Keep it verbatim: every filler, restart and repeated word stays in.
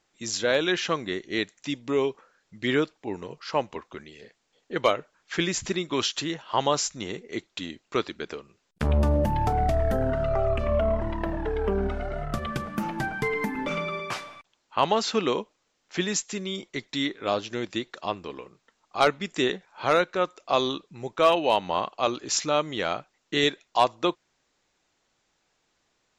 ইসরায়েলের সঙ্গে এর তীব্র বিরোধপূর্ণ সম্পর্ক নিয়ে। এবার ফিলিস্তিনি গোষ্ঠী হামাস নিয়ে একটি প্রতিবেদন। হামাস হলো ফিলিস্তিনি একটি রাজনৈতিক আন্দোলন। আরবিতে হারাকাত আল মুকাওয়ামা আল ইসলামিয়া এর আদ্য